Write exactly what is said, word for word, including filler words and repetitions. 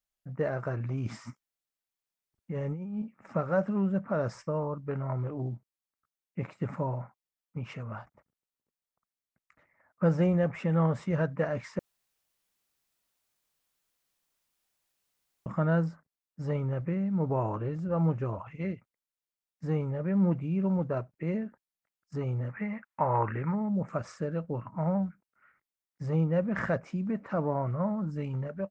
حداقل نیست. یعنی فقط روز پرستار به نام او اکتفا می شود. و زینب شناسی حد اکثر سخن از زینب مبارز و مجاهد، زینب مدیر و مدبر، زینب عالم و مفسر قرآن، زینب خطیب توانا، زینب